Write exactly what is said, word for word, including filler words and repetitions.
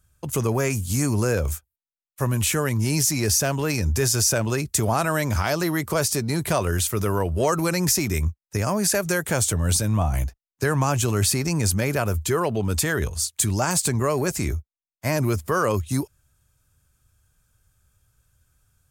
for the way you live. From ensuring easy assembly and disassembly to honoring highly requested new colors for their award-winning seating, they always have their customers in mind. Their modular seating is made out of durable materials to last and grow with you. And with Burrow, you